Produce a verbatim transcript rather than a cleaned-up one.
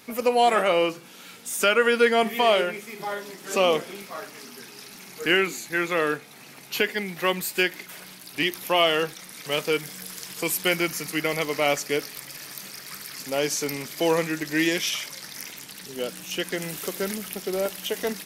for the water hose, set everything on fire. So here's here's our chicken drumstick deep fryer method, suspended since we don't have a basket. It's nice and four hundred degree-ish. We got chicken cooking. Look at that chicken.